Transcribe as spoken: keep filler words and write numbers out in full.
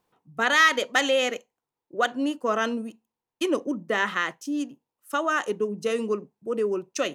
Baraade ɓaleere waɗni ko ranwi ina udda haa tiiɗi fawa e dow jaygol boɗewol coy.